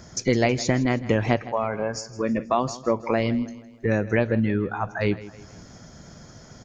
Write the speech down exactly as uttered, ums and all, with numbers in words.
election at the headquarters when the boss proclaimed the revenue of April.